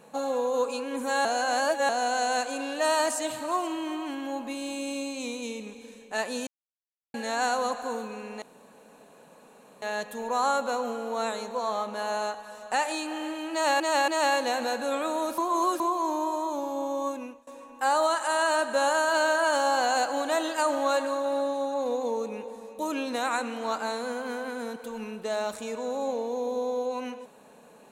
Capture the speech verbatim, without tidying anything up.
إن هذا إلا سحر مبين أإذا وكنا ترابا وعظاما أإننا لمبعوثون أو آباؤنا الأولون قل نعم وأنتم داخرون